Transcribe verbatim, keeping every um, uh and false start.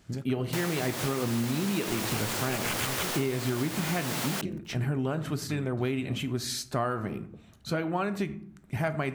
You'll hear me, I throw immediately to the frame, is Eureka hadn't eaten, and her lunch was sitting there waiting, and she was starving. So I wanted to have my